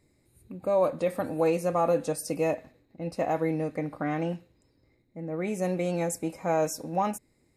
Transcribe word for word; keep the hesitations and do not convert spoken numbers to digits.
go different ways about it just to get into every nook and cranny. And the reason being is because once